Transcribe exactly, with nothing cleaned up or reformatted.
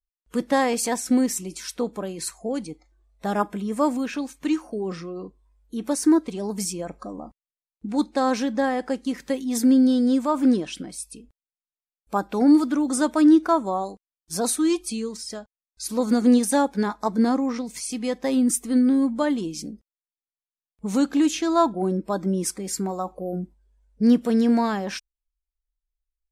Пытаясь осмыслить, что происходит, торопливо вышел в прихожую и посмотрел в зеркало, будто ожидая каких-то изменений во внешности. Потом вдруг запаниковал, засуетился, словно внезапно обнаружил в себе таинственную болезнь. Выключил огонь под миской с молоком, не понимая,